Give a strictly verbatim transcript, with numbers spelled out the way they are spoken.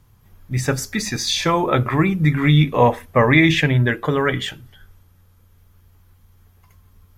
The subspecies show a great degree of variation in their coloration.